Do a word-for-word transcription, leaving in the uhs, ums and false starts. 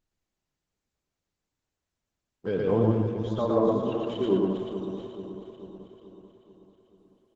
Evet, onun insanlarla çok şey olur.